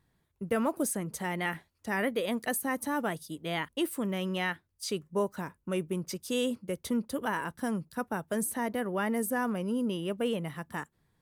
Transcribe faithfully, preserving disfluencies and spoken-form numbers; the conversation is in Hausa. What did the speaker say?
da makusantana tare da 'yan ƙasata baki ɗaya. Ifunanya Chigboka, mai bincike da tuntuɓa a kan kafafen sadarwa na zamani ne ya bayyana haka.